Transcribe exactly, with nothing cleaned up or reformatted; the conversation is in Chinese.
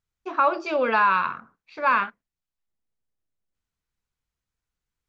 好久了，是吧？